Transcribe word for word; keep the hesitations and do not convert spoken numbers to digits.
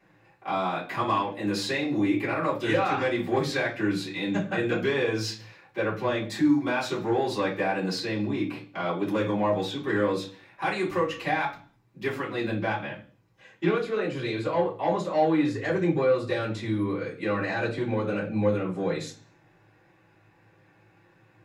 uh, come out in the same week. And I don't know if there's yeah. too many voice actors in, in the biz that are playing two massive roles like that in the same week uh, with Lego Marvel Superheroes. How do you approach Cap differently than Batman? You know, what's really interesting. It was al almost always, everything boils down to, uh, you know, an attitude more than a, more than a voice.